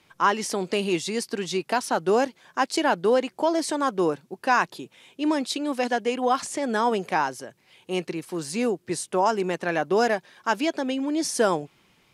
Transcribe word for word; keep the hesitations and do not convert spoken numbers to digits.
Alisson tem registro de caçador, atirador e colecionador, o C A C, e mantinha um verdadeiro arsenal em casa. Entre fuzil, pistola e metralhadora, havia também munição.